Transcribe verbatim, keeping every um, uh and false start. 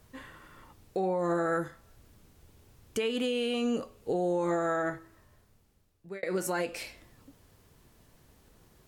or dating, or where it was like